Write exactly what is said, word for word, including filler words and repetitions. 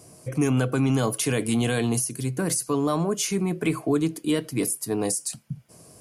Как нам напоминал вчера Генеральный секретарь, с полномочиями приходит и ответственность.